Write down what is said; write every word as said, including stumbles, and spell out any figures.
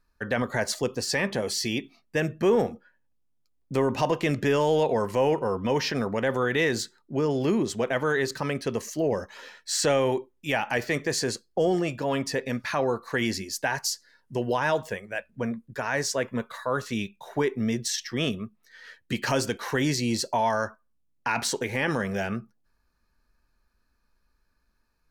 Democrats flip the Santos seat, then boom, the Republican bill or vote or motion or whatever it is will lose whatever is coming to the floor. So yeah, I think this is only going to empower crazies. That's the wild thing, that when guys like McCarthy quit midstream because the crazies are absolutely hammering them,